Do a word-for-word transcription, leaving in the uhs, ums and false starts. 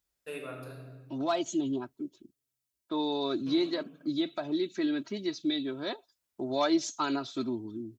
सही बात है। वॉइस नहीं आती थी। तो ये जब हम्म। ये पहली फिल्म थी जिसमें जो है वॉइस आना शुरू हुई।